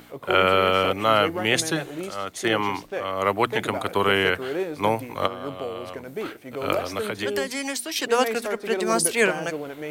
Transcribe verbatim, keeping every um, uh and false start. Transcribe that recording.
на месте тем работникам, которые, ну, находились. Это отдельный случай, да, который продемонстрирован